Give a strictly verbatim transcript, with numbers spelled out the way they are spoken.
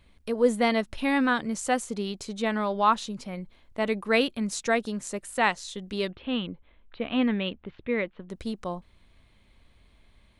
It was then of paramount necessity to General Washington that a great and striking success should be obtained to animate the spirits of the people.